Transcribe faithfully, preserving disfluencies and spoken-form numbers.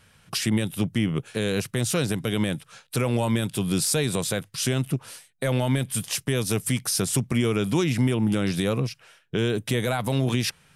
crescimento do P I B, as pensões em pagamento terão um aumento de seis ou sete por cento, é um aumento de despesa fixa superior a dois mil milhões de euros, que agravam o risco.